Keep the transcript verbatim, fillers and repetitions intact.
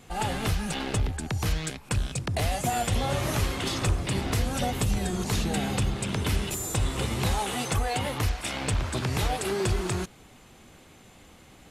As I plunge into the future, with no regret, with no illusion.